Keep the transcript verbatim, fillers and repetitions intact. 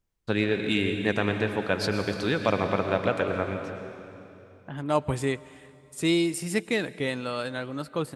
salir y netamente enfocarse en lo que estudia para no perder la plata, realmente. Ajá, no, pues sí. Sí, sí sé que, que en, lo- en algunos call